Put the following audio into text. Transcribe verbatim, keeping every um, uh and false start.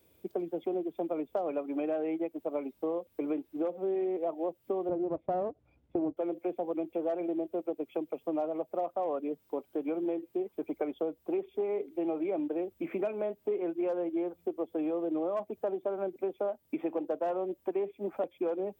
fiscalizaciones que se han realizado. La primera de ellas, que se realizó el veintidós de agosto del año pasado, se multó a la empresa por no entregar elementos de protección personal a los trabajadores. Posteriormente se fiscalizó el trece de noviembre y finalmente el día de ayer se procedió de nuevo a fiscalizar a la empresa y se constataron tres infracciones